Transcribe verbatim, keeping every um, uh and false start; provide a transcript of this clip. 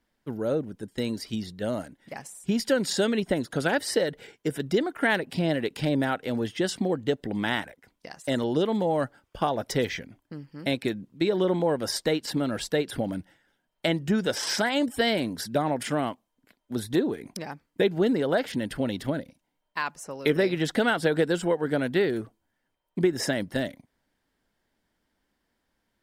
the road with the things he's done. Yes. He's done so many things. Because I've said if a Democratic candidate came out and was just more diplomatic yes. and a little more politician mm-hmm. and could be a little more of a statesman or stateswoman and do the same things Donald Trump was doing, yeah. they'd win the election in twenty twenty. Absolutely. If they could just come out and say, okay, this is what we're going to do, it'd be the same thing.